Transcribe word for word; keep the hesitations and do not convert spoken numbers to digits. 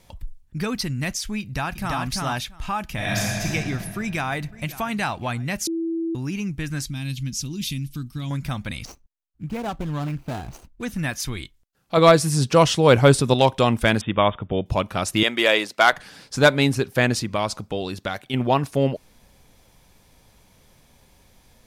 Go to netsuite.com slash podcast to get your free guide and find out why NetSuite is the leading business management solution for growing companies. Get up and running fast with NetSuite. Hi guys, this is Josh Lloyd, host of the Locked On Fantasy Basketball podcast. The N B A is back, so that means that fantasy basketball is back in one form